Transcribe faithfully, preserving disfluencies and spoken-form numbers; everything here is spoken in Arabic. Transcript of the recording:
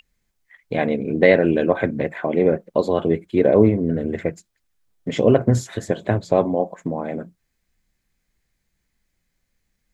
يعني الدايرة اللي الواحد بقت حواليه بقت أصغر بكتير قوي من اللي فاتت. مش هقول لك ناس خسرتها بسبب مواقف معينة.